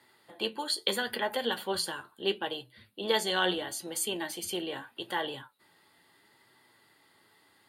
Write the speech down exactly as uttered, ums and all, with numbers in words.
El tipus és el cràter La Fossa, Lipari, Illes Eòlies, Messina, Sicília, Itàlia.